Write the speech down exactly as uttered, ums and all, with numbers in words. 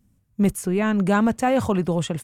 מצוין, גם אתה יכול לדרוש על